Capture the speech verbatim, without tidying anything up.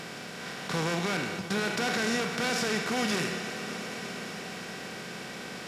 Kwa sababu gani? Tunataka hiyo pesa ikuje